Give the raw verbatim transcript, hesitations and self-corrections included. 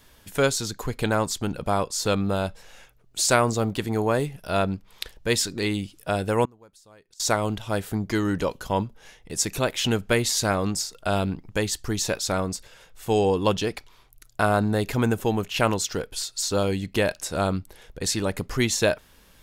First, as a quick announcement about some uh, sounds I'm giving away. Um, basically, uh, they're on the website sound dash guru dot com. It's a collection of bass sounds, um, bass preset sounds for Logic, and they come in the form of channel strips. So you get um, basically like a preset